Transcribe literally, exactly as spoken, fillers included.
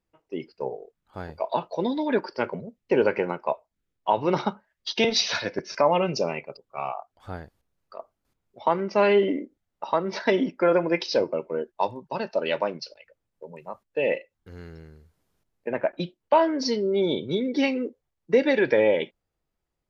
っていくと、はい。なんか、あ、この能力ってなんか持ってるだけでなんか、危な、危険視されて捕まるんじゃないかとか、はい。なんか犯罪、犯罪いくらでもできちゃうから、これ、あぶ、バレたらやばいんじゃないかって思いになって、うーん。で、なんか一般人に人間レベルで